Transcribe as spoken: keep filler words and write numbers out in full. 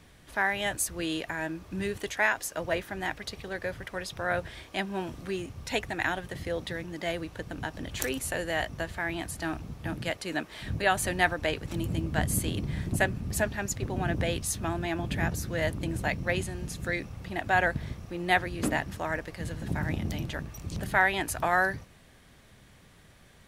fire ants, we um, move the traps away from that particular gopher tortoise burrow, and when we take them out of the field during the day, we put them up in a tree so that the fire ants don't don't get to them. We also never bait with anything but seed. Some, sometimes people want to bait small mammal traps with things like raisins, fruit, peanut butter. We never use that in Florida because of the fire ant danger. The fire ants are